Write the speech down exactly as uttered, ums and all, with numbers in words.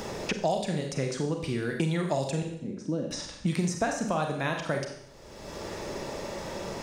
Alternate takes will appear in your alternate takes list. You can specify the match criteria